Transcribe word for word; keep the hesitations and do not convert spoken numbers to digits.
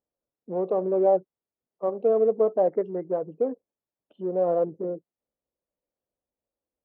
वो तो हम लोग यार हम तो यार मतलब पूरा पैकेट लेके आते थे कि ना आराम से